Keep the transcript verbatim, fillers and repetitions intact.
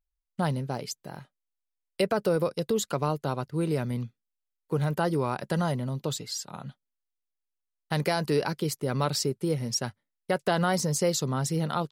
Nainen väistää. Epätoivo ja tuska valtaavat Williamin, kun hän tajuaa, että nainen on tosissaan. Hän kääntyy äkisti ja marssii tiehensä, jättää naisen seisomaan siihen